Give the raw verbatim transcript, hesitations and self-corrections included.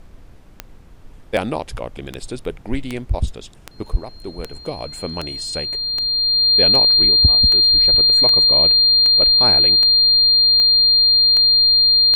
They are not godly ministers, but greedy impostors, who corrupt the word of God for money's sake. They are not real pastors who shepherd the flock of God, but hireling